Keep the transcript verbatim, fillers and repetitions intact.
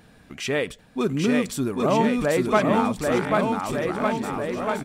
Shapes would move to the wrong place by mouse, place by mouse, place by mouse, place by mouse.